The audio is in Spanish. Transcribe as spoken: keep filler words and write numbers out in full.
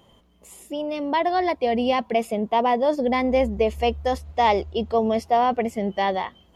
Sin embargo, la teoría presentaba dos grandes defectos tal y como estaba presentada.